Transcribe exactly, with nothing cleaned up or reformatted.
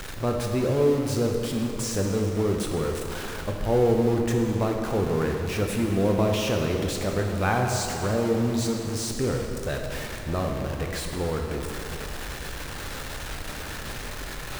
But the odes of Keats and of Wordsworth, a poem or two by Coleridge, a few more by Shelley, discovered vast realms of the spirit that none had explored before.